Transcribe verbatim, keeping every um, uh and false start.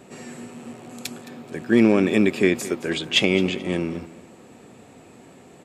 The green one indicates that there's a change in